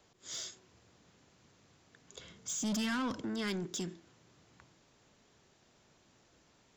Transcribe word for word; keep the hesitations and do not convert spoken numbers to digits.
сериал няньки